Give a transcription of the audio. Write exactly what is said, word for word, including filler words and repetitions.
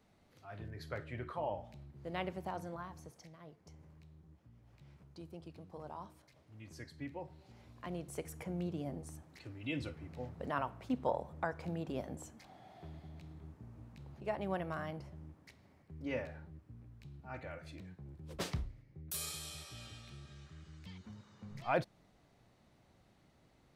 I didn't expect you to call. The night of a thousand laughs is tonight. Do you think you can pull it off? You need six people? I need six comedians. Comedians are people. But not all people are comedians. You got anyone in mind? Yeah, I got a few. I